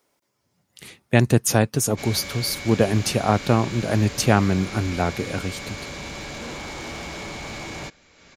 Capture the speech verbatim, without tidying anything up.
Während der Zeit des Augustus wurde ein Theater und eine Thermenanlage errichtet.